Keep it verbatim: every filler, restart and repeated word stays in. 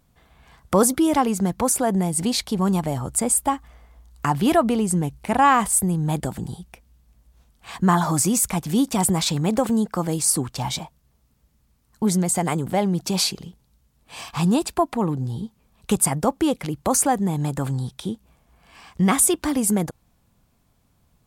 Pozbierali sme posledné zvyšky voňavého cesta a vyrobili sme krásny medovník. Mal ho získať víťaz našej medovníkovej súťaže. Už sme sa na ňu veľmi tešili. Hneď popoludní, keď sa dopiekli posledné medovníky, nasypali sme do